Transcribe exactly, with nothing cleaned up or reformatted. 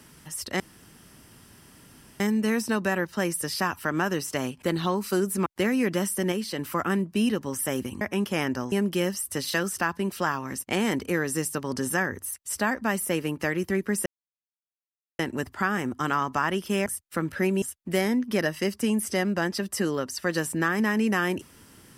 And there's no better place to shop for Mother's Day than Whole Foods Market. They're your destination for unbeatable savings and candles, gifts to show-stopping flowers, and irresistible desserts. Start by saving thirty-three percent with Prime on all body care from premium. Then get a fifteen-stem bunch of tulips for just nine ninety-nine.